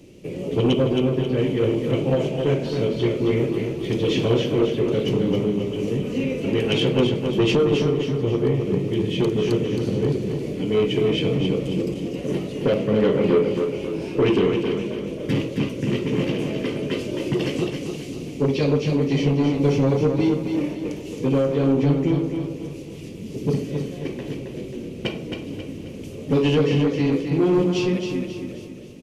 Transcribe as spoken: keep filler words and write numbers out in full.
ধন্যবাদ জানাতে চাই একটা কমপ্লেক্স সাবজেক্ট নিয়ে সেটা সাহস করার চেষ্টা করে বানানোর জন্য আমি আশা করি দেশেও প্রশংসিত হবে বিদেশেও প্রশংসিত হবে আমি এই জন্য সাহস আপনাকে আপনাদের পরিচয় পরিচালক সমিতির সম্মানিত সভাপতি প্রযোজক সমিতির